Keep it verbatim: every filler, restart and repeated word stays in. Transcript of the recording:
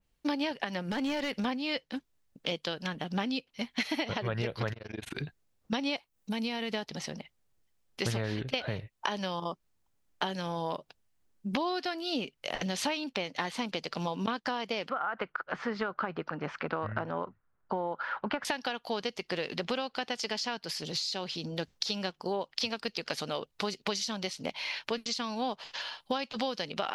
マニュアル、あの、マニュアル、マニュ、んえっと、なんだ、マニュ、えまマニュア、マニュアルです。マニュ、マニュアルで合ってますよね。で、そう。マニュアル、で、はい。あの、あの、ボードにあのサインペン、あ、サインペンというかもうマーカーでバーって数字を書いていくんですけど、うん、あの、こう、お客さんからこう出てくる、で、ブローカーたちがシャウトする商品の金額を、金額っていうかそのポジ、ポジションですね。ポジションをホワイトボードにバ